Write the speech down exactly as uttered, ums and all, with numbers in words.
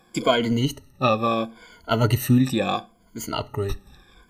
Die Baldi nicht, aber, aber gefühlt ja. Das ist ein Upgrade.